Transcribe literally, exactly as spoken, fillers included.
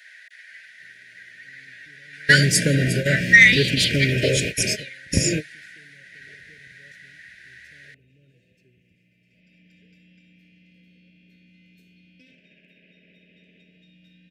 It's coming back. It's coming back.